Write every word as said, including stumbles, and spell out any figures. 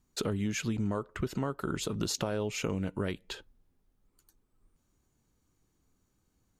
are usually marked with markers of the style shown at right.